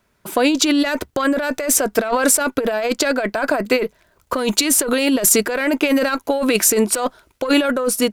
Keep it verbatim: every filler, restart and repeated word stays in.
फई जिल्ल्यांत पंदरा ते सतरा वर्सां पिरायेच्या गटा खातीर खंयचीं सगळीं लसीकरण केंद्रां कोव्हॅक्सिनचो पयलो डोस दितात?